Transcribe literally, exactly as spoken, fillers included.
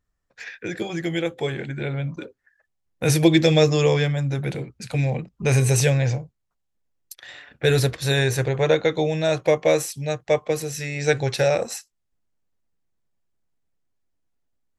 Es como si comieras pollo, literalmente. Es un poquito más duro, obviamente, pero es como la sensación eso. Pero se, se, se prepara acá con unas papas, unas papas así sancochadas.